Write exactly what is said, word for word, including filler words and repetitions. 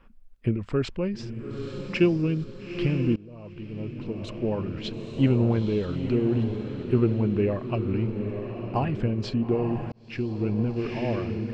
In the first place, children can be loved even at close quarters, even when they are dirty, even when they are ugly. I fancy, though, children never are ugly.